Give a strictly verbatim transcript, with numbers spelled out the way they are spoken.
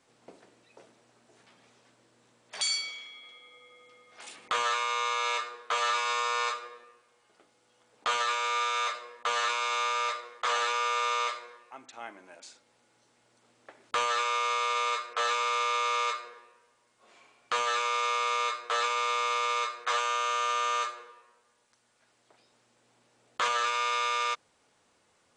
I'm timing this.